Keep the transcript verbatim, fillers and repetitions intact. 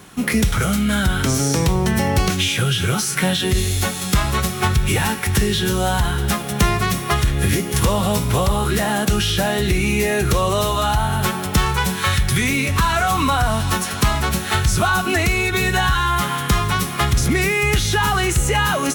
Про нас, що ж розкажи, як ти жила, від твого погляду шаліє голова, твій аромат, звабний біда, змішалися